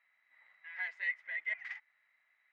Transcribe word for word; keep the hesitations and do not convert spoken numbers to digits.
Hashtag spank.